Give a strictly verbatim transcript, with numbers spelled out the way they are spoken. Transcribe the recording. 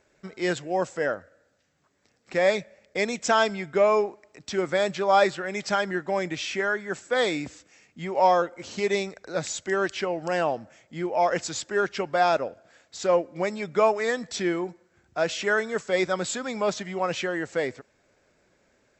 is warfare. Okay? Anytime you go to evangelize or anytime you're going to share your faith, you are hitting a spiritual realm. You are, it's a spiritual battle. So when you go into uh, sharing your faith, I'm assuming most of you want to share your faith.